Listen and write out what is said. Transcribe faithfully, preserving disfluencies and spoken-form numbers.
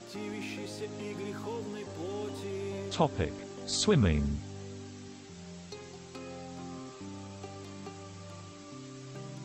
Topic: Swimming.